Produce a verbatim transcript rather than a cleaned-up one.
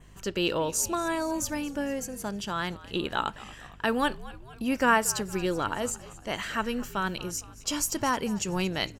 to be all smiles, rainbows, and sunshine either. I want you guys to realize that having fun is just about enjoyment.